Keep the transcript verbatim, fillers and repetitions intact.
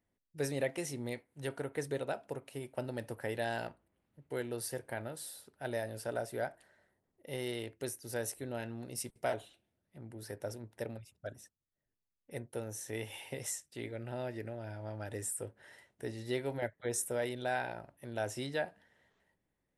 Pues mira que sí me, yo creo que es verdad, porque cuando me toca ir a pueblos cercanos, aledaños a la ciudad, eh, pues tú sabes que uno va en municipal, en busetas intermunicipales. Entonces yo digo, no, yo no me voy a mamar esto. Entonces yo llego, me acuesto ahí en la, en la silla